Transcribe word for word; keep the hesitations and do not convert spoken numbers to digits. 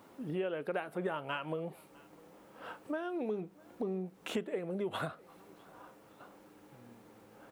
เฮียอะไรก็ได้สักอย่างอ่ะมึงแม่งมึงมึงคิดเองมึงดีกว่า